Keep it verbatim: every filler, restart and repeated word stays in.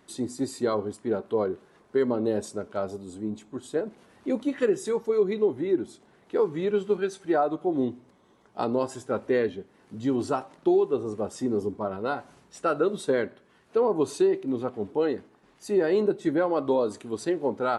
sincicial respiratório permanece na casa dos vinte por cento. E o que cresceu foi o rinovírus, que é o vírus do resfriado comum. A nossa estratégia de usar todas as vacinas no Paraná está dando certo. Então, a você que nos acompanha, se ainda tiver uma dose que você encontrar